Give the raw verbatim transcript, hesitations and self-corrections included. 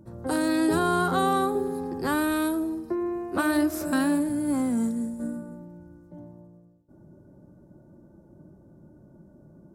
Alone now, my friend.